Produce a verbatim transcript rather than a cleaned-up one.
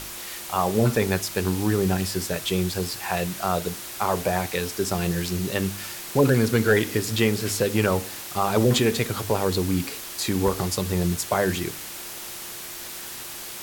Uh, one thing that's been really nice is that James has had uh, the, our back as designers, and, and one thing that's been great is James has said, you know, uh, I want you to take a couple hours a week to work on something that inspires you.